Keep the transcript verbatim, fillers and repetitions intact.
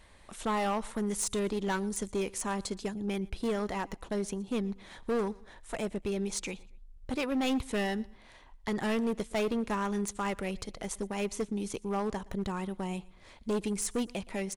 fly off when the sturdy lungs of the excited young men pealed out the closing hymn will forever be a mystery. But it remained firm, and only the fading garlands vibrated as the waves of music rolled up and died away, leaving sweet echoes